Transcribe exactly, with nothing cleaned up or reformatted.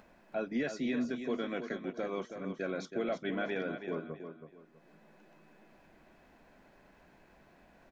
Al día siguiente fueron ejecutados frente a la escuela primaria del pueblo.